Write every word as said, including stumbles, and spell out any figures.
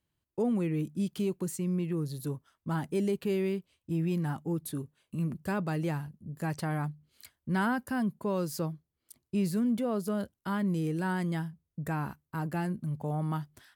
O nwere ike ịkwụsị mmiri ozizo ma elekere iri na otu nke abalị a gachara. N'aka nke ọzọ, izu ndị ọzọ a na-ele anya ga-aga nke ọma.